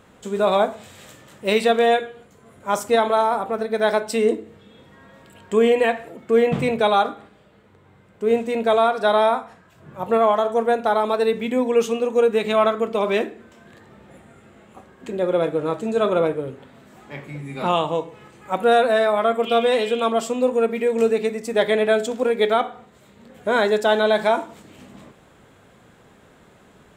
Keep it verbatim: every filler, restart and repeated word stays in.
সুবিধা হয়। এই হিসাবে আজকে আমরা আপনাদেরকে দেখাচ্ছি টুইন টুইন তিন কালার টুইন তিন কালার যারা আপনারা অর্ডার করবেন তারা আমাদের এই ভিডিওগুলো সুন্দর করে দেখে অর্ডার করতে হবে। তিনটা করে বাইর করেন, না তিন জোড়া করে বাইর করেন, হ্যাঁ হোক, আপনার অর্ডার করতে হবে। এই জন্য আমরা সুন্দর করে ভিডিওগুলো দেখিয়ে দিচ্ছি। দেখেন এটা হচ্ছে উপরের গেট আপ, হ্যাঁ এই যে চায়না লেখা,